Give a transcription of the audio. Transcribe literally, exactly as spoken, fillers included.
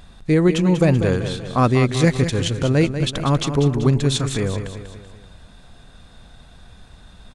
The original vendors are the executors of the late Mister Archibald Winter Suffield.